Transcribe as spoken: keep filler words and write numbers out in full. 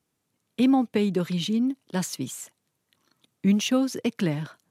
Et mon pays d'origine, la Suisse. Une chose est claire,